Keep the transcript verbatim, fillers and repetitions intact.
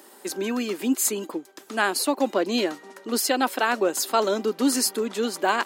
dois mil e vinte e cinco. Na sua companhia, Luciana Fraguas, falando dos estúdios da